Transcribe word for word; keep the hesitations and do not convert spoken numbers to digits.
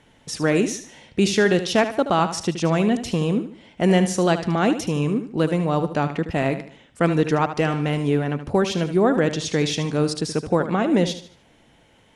race, be sure to check the box to join a team and then select My Team, Living Well with Doctor Peg, from the drop-down menu, and a portion of your registration goes to support my mission